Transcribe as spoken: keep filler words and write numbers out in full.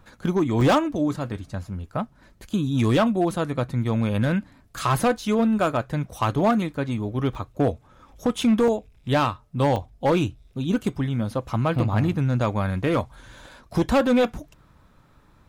그리고 요양보호사들 있지 않습니까? 특히 이 요양보호사들 같은 경우에는 가사 지원과 같은 과도한 일까지 요구를 받고 호칭도 야, 너, 어이 이렇게 불리면서 반말도 음. 많이 듣는다고 하는데요. 구타 등의 폭